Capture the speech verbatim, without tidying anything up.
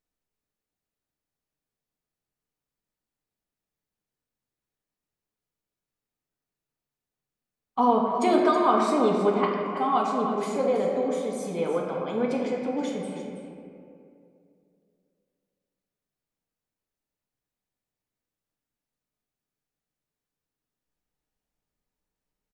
哦，这个刚好是你不太，刚好是你不涉猎的都市系列，我懂了，因为这个是都市剧。